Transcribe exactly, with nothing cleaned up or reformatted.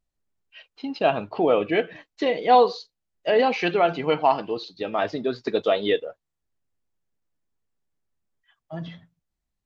听起来很酷诶，我觉得这要呃要学对软体会花很多时间吗？还是你就是这个专业的？完全